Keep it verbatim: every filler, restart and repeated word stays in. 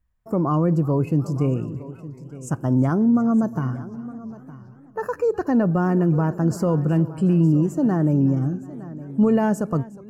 From our devotion today, sa kanyang mga mata. Nakakita ka na ba ng batang sobrang clingy sa nanay niya? Mula sa pag